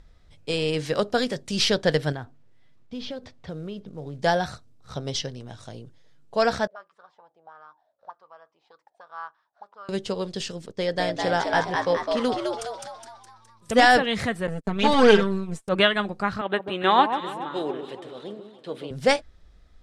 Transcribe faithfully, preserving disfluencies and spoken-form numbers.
ועוד פריט, הטישרט הלבנה. טישרט תמיד מורידה לך חמש שנים מהחיים. כל אחת מהגזרה שמתאימה לה, אחת טובה לטישרט קצרה, אחת לא אוהבת שרואים את הידיים שלה עד לפה, כאילו... תמיד צריך את זה, זה תמיד מסתוגר גם כל כך הרבה פינות. בול, ודברים טובים.